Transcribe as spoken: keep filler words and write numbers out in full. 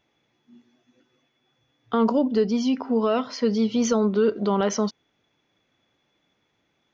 Un groupe de dix-huit coureurs se divise en deux dans l'ascension.